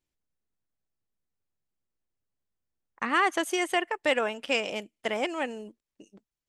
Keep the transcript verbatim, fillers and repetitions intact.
Ajá, es así de cerca, pero ¿en qué? ¿En tren o en